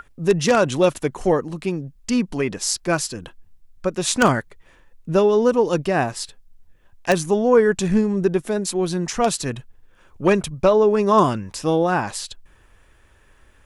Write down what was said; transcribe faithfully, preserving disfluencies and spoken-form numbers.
The judge left the court looking deeply disgusted, but the Snark, though a little aghast, as the lawyer to whom the defense was entrusted, went bellowing on to the last.